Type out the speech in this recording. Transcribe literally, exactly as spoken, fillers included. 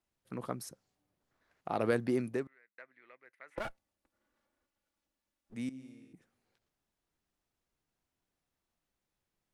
ألفين وخمسة. عربية البي ام دبليو دبليو الابيض فازرق دي